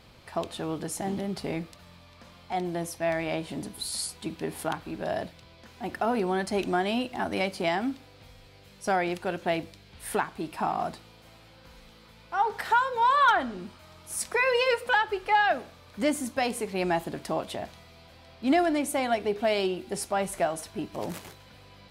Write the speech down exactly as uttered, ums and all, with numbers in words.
culture will descend into endless variations of stupid Flappy Bird. Like, oh, you want to take money out the A T M? Sorry, you've got to play Flappy Card. Oh, come on! Screw you, Flappy Goat! This is basically a method of torture. You know when they say, like, they play the Spice Girls to people?